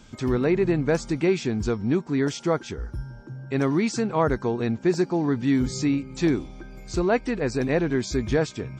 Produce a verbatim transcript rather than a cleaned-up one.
to related investigations of nuclear structure. In a recent article in Physical Review C two, selected as an editor's suggestion,